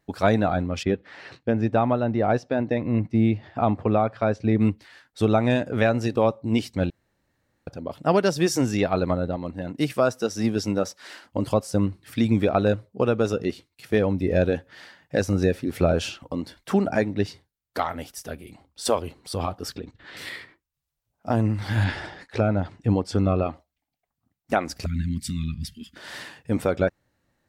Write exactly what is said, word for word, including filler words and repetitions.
Ukraine einmarschiert. Wenn Sie da mal an die Eisbären denken, die am Polarkreis leben, so lange werden sie dort nicht mehr weitermachen. Aber das wissen Sie alle, meine Damen und Herren. Ich weiß, dass Sie wissen das und trotzdem fliegen wir alle, oder besser ich, quer um die Erde, essen sehr viel Fleisch und tun eigentlich gar nichts dagegen. Sorry, so hart es klingt. Ein äh, kleiner emotionaler, ganz kleiner emotionaler Ausbruch im Vergleich